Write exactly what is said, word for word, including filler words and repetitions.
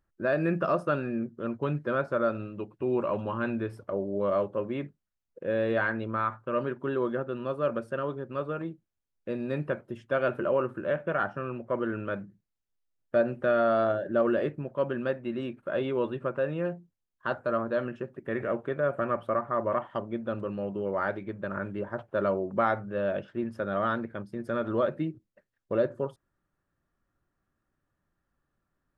لان انت اصلا ان كنت مثلا دكتور او مهندس او او طبيب، آه، يعني مع احترامي لكل وجهات النظر، بس انا وجهة نظري ان انت بتشتغل في الاول وفي الاخر عشان المقابل المادي. فانت لو لقيت مقابل مادي ليك في اي وظيفة تانية، حتى لو هتعمل شيفت كارير او كده، فانا بصراحة برحب جدا بالموضوع، وعادي جدا عندي حتى لو بعد عشرين سنة، لو انا عندي خمسين سنة دلوقتي ولقيت فرصة